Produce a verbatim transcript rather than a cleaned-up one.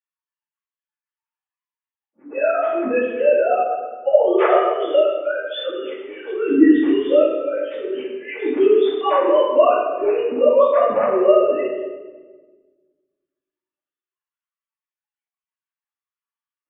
Ya mesela onlar uzatmaya çalışmış, o da gizli uzatmaya çalışmış. O kız ama baktığın zaman adamların hiç